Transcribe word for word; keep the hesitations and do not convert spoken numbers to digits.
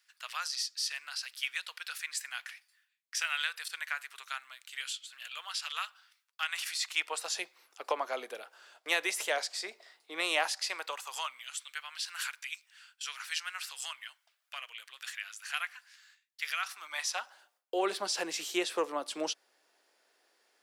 τα βάζεις σε ένα σακίδιο το οποίο το αφήνεις στην άκρη. Ξαναλέω ότι αυτό είναι κάτι που το κάνουμε κυρίως στο μυαλό μας, αλλά αν έχει φυσική υπόσταση, ακόμα καλύτερα. Μια αντίστοιχη άσκηση είναι η άσκηση με το ορθογώνιο, στην οποία πάμε σε ένα χαρτί, ζωγραφίζουμε ένα ορθογώνιο, πάρα πολύ απλό, δεν χρειάζεται χάρακα, και γράφουμε μέσα όλες μας τις ανησυχίες, προβληματισμούς.